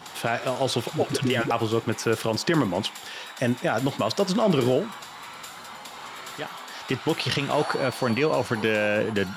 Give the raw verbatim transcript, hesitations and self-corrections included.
alsof die aan tafel zat met uh, Frans Timmermans. En ja, nogmaals, dat is een andere rol. Ja. Dit blokje ging ook uh, voor een deel over de, de